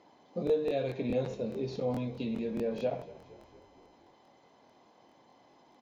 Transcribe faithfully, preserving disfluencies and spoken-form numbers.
Quando ele era criança, esse homem queria viajar.